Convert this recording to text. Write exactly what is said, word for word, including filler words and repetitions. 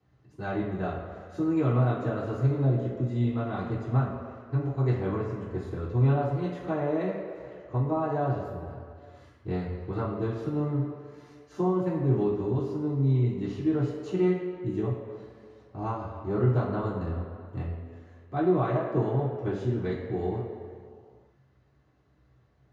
날입니다. 수능이 얼마 남지 않아서 생일날이 기쁘지만은 않겠지만 행복하게 잘 보냈으면 좋겠어요. 동현아 생일 축하해. 건강하자 하셨습니다. 예, 고삼들 수능 수험생들 모두 수능이 이제 십일월 십칠일이죠. 아, 열흘도 안 남았네요. 예. 빨리 와야 또 결실을 맺고